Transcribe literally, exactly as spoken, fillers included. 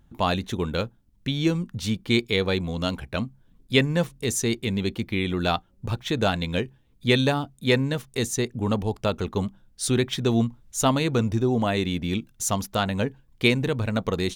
പാലിച്ചുകൊണ്ട് പിഎംജികെഎവൈ മൂന്നാം ഘട്ടം, എൻഎഫ്എസ്എ എന്നിവയ്ക്ക് കീഴിലുള്ള ഭക്ഷ്യധാന്യങ്ങൾ എല്ലാ എൻഎഫ്എസ്എ ഗുണഭോക്താക്കൾക്കും സുരക്ഷിതവും സമയബന്ധിതവുമായ രീതിയിൽ സംസ്ഥാനങ്ങൾ, കേന്ദ്രഭരണ പ്രദേശ